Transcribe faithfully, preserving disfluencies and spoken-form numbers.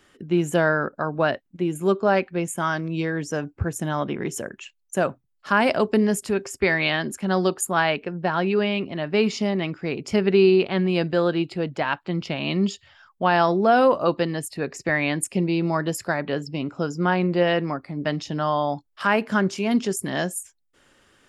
these are, are what these look like based on years of personality research. So high openness to experience kind of looks like valuing innovation and creativity and the ability to adapt and change, while low openness to experience can be more described as being closed-minded, more conventional. High conscientiousness